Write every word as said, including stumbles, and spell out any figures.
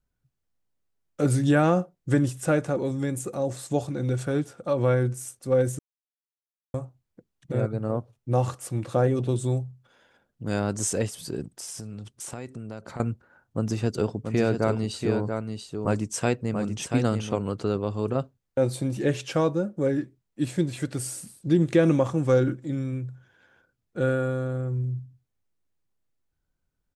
Also ja, wenn ich Zeit habe, also wenn es aufs Wochenende fällt, aber weil es, du weißt, äh, Ja, genau. nachts um drei oder so, Ja, das ist echt, äh, das sind Zeiten, da kann man sich als man sich Europäer als gar nicht Europäer so gar nicht mal so die Zeit nehmen mal die und Spiele Zeit nehmen anschauen und unter der Woche, oder? ja, das finde ich echt schade, weil ich finde, ich würde das liebend gerne machen, weil in, ähm,